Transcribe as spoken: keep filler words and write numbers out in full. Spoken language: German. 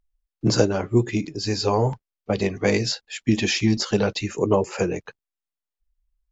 In seiner Rookie-Saison bei den Rays spielte Shields relativ unauffällig.